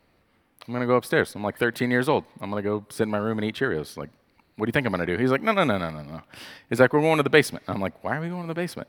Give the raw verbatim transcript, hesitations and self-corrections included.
I'm going to go upstairs. I'm like thirteen years old. I'm going to go sit in my room and eat Cheerios. Like, what do you think I'm going to do? He's like, no, no, no, no, no, no. He's like, we're going to the basement. I'm like, why are we going to the basement?